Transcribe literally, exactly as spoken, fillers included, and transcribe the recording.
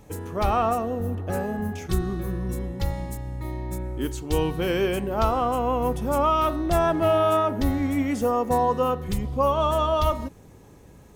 Proud and true, it's woven out of memories of all the people